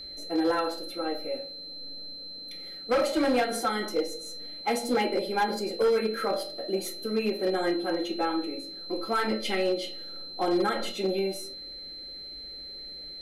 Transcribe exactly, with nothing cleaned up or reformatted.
and allow us to thrive here. Rockstrom and the other scientists estimate that humanity's already crossed at least three of the nine planetary boundaries on climate change, on nitrogen use,